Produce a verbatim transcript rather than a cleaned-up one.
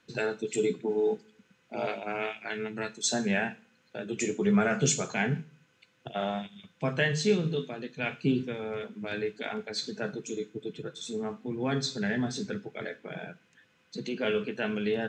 sekitar tujuh ribu enam ratusan ya, tujuh ribu lima ratus bahkan. Uh, potensi untuk balik lagi ke balik ke angka sekitar tujuh ribu tujuh ratus lima puluhan sebenarnya masih terbuka lebar. Jadi kalau kita melihat